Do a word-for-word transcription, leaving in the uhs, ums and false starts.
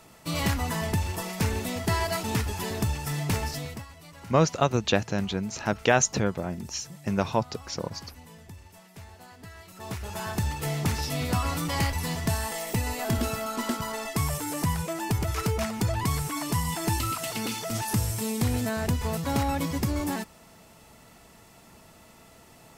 Most other jet engines have gas turbines in the hot exhaust.